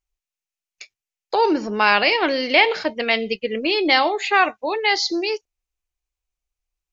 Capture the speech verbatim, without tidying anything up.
Tom d Mary llan xeddmen deg lmina ucarbun asmi d